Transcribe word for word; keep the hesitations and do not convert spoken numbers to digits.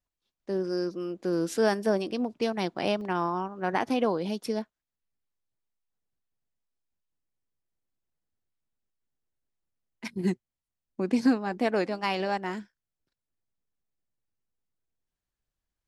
Từ từ xưa đến giờ những cái mục tiêu này của em nó nó đã thay đổi hay chưa? Mục tiêu mà theo đuổi theo ngày luôn á?